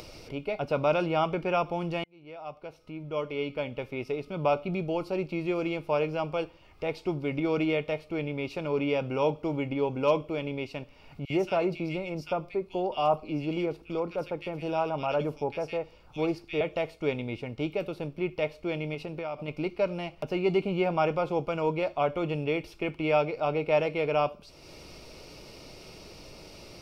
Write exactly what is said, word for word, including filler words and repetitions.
ठीक है। अच्छा बहरहाल यहाँ पे फिर आप पहुंच जाएंगे, ये आपका स्टीव डॉट ए आई का इंटरफेस है। इसमें बाकी भी बहुत सारी चीज़ें हो रही हैं, for example text to video हो रही है, टेक्स्ट टू एनिमेशन हो रही है, blog to video, blog to animation, ये सारी चीज़ें, इन सब को आप इजीली एक्सप्लोर कर सकते हैं। फिलहाल हमारा जो फोकस है वो इस पे टेक्स्ट टू एनिमेशन, ठीक है। तो सिंपली टेक्स्ट टू एनिमेशन पे आपने क्लिक करना है। अच्छा ये देखें, ये हमारे पास ओपन हो गया ऑटो जनरेट स्क्रिप्ट। ये आगे आगे कह रहा है कि अगर आप